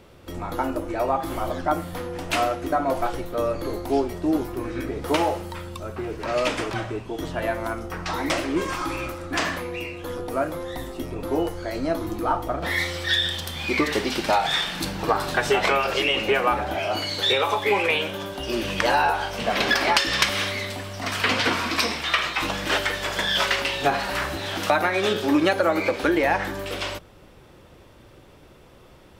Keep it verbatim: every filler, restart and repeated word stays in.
makan ke biawak. Semalam kan uh, kita mau kasih ke Dogo itu, Dori Bego, uh, Dori Bego kesayangan Pak Andi. Nah, kebetulan si Dogo kayaknya belum lapar. Itu jadi kita wah, kasih ke ini biawak. Biawak kok kuning? Iya, sedangnya. Nah, karena ini bulunya terlalu tebal ya.